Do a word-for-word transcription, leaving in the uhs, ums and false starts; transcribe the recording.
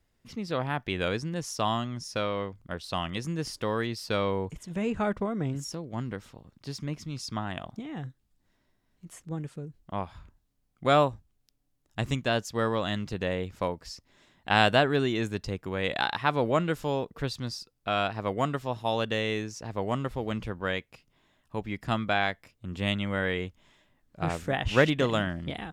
Makes me so happy though. Isn't this song so or song? Isn't this story so? It's very heartwarming. It's so wonderful. It just makes me smile. Yeah, it's wonderful. Oh, well, I think that's where we'll end today, folks. Uh, that really is the takeaway. Uh, have a wonderful Christmas. Uh, have a wonderful holidays. Have a wonderful winter break. Hope you come back in January, uh, refreshed, ready to learn. Yeah.